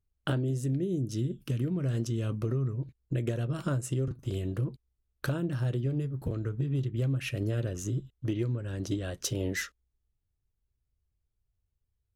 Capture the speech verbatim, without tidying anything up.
Amaizi mingi gari omu rangi ya bururu nigaraba ahansi y'orutindo kandi hariyo n'ebikondo bibiri by'amashanyarazi biri omu rangi ya kyenju.